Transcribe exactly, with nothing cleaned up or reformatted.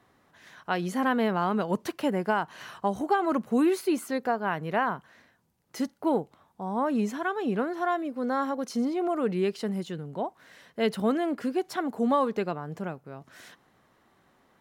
아, 이 사람의 마음에 어떻게 내가 어, 호감으로 보일 수 있을까가 아니라 듣고 어, 이 사람은 이런 사람이구나 하고 진심으로 리액션 해주는 거. 네, 저는 그게 참 고마울 때가 많더라고요.